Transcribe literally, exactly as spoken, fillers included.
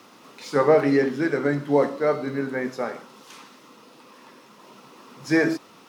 qui sera réalisé le vingt-trois octobre deux mille vingt-cinq. dix.